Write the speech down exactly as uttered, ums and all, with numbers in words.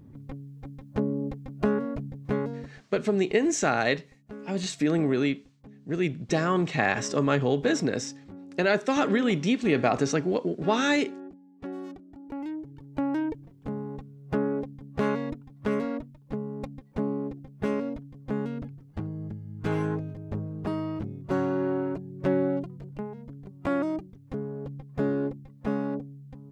But from the inside, I was just feeling really, really downcast on my whole business. And I thought really deeply about this, like, wh- why?